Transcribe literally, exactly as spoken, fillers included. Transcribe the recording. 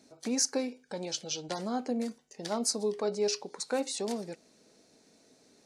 подпиской, конечно же, донатами, финансовую поддержку. Пускай все